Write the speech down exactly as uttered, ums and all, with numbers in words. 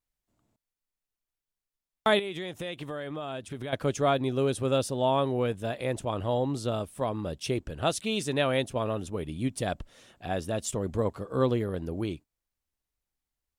All right, Adrian, thank you very much. We've got Coach Rodney Lewis with us along with uh, Antoine Holmes uh, from uh, Chapin Huskies, and now Antoine on his way to U T E P as that story broke earlier in the week.